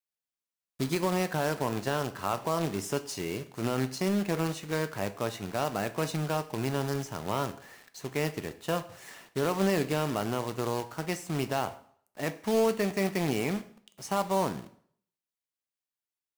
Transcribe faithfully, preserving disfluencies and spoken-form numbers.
이기광의 가을광장 가광 리서치 구남친 결혼식을 갈 것인가 말 것인가 고민하는 상황 소개해드렸죠. 여러분의 의견 만나보도록 하겠습니다. 에프오 땡땡땡님 사 번